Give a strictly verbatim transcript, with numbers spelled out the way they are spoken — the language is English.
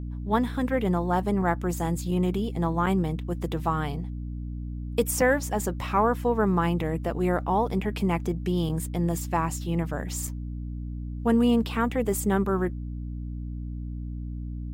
one hundred eleven represents unity and alignment with the divine. It serves as a powerful reminder that we are all interconnected beings in this vast universe. When we encounter this number